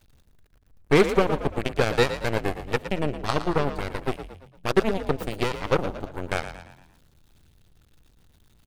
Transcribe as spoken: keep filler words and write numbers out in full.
பேஷ்வாவுக்கு பிடிக்காத தனது லெப்டினன்ட் பாபுராவ் ஜாதவை பதவி நீக்கம் செய்ய அவர் ஒப்புக்கொண்டார்.